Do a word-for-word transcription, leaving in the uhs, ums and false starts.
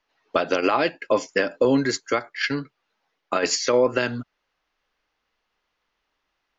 By the light of their own destruction I saw them